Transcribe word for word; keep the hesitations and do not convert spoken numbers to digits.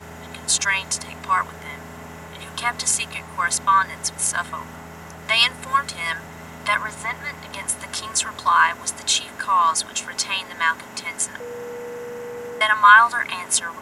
and constrained to take part with them, and who kept a secret correspondence with Suffolk. They informed him that resentment against the king's reply was the chief cause which retained the malcontents, that a milder answer